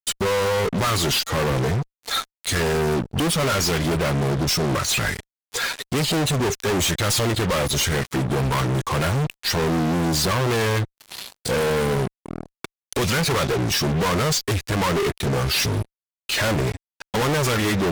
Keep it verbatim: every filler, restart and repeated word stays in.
با ورزشکارانه که دو تا نظریه در موردشون مطرحه. یکی این که گفته میشه کسانی که ورزش حرفه‌ای دنبال میکنن چون میزان قدرت بدنشون بالاست احتمال ابتلاشون کمه. اما نظریه دوم